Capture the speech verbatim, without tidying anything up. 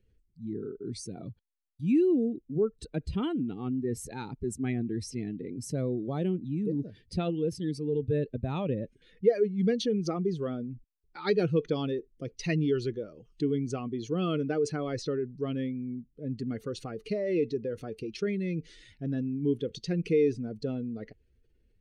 year or so. You worked a ton on this app, is my understanding. So why don't you yeah. tell the listeners a little bit about it? Yeah, you mentioned Zombies Run. I got hooked on it like ten years ago doing Zombies Run, and that was how I started running and did my first five K. I did their five K training and then moved up to ten Ks, and I've done like